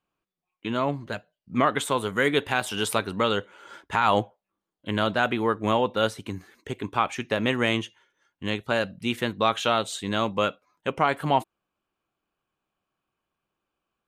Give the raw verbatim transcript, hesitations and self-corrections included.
You know, that Marc Gasol's a very good passer, just like his brother, Powell. You know, that'd be working well with us. He can pick and pop, shoot that mid-range. You know, he can play that defense, block shots, you know, but he'll probably come off